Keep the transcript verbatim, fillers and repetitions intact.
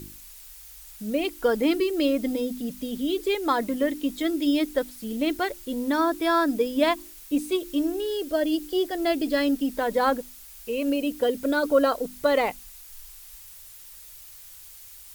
में कदें बी मेद नेईं कीती ही जे माड्यूलर किचन दियें तफसीलें पर इन्ना ध्यान देइयै इस्सी इन्नी बारीकी कन्नै डिजाइन कीता जाग। एह् मेरी कल्पना कोला उप्पर ऐ!